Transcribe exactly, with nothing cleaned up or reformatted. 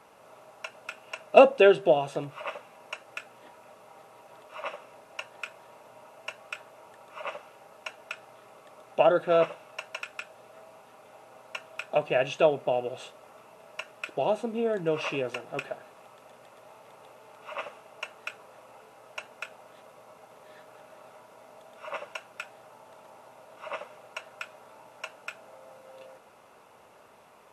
Oh, there's Blossom. Buttercup. Okay, I just dealt with Bubbles. Is Blossom here? No, she isn't. Okay.